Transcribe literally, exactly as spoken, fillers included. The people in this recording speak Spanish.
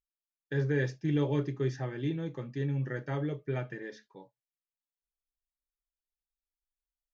Es de estilo gótico isabelino y contiene un retablo plateresco.